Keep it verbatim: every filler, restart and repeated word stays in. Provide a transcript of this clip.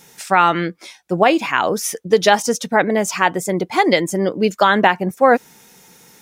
from the White House, the Justice Department has had this independence, and we've gone back and forth.